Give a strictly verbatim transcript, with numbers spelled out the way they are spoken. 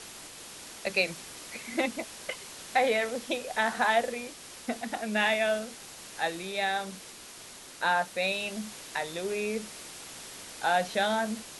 Okay. A Jeremy, a Harry, a Niall, a Liam, a Thane, a Louis, a Sean,